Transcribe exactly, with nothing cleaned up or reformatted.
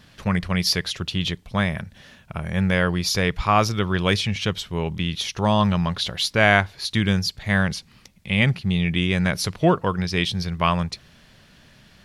twenty twenty-six strategic plan. Uh, in there, we say positive relationships will be strong amongst our staff, students, parents, and community, and that support organizations and volunteers